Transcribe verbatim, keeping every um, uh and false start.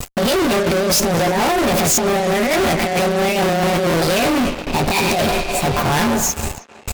Again, no predictions at all if a similar murder occurred anywhere in the northern year at that date, said Quarles.